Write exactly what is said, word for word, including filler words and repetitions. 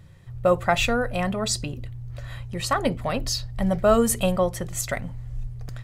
bow pressure and or speed, your sounding point, and the bow's angle to the string.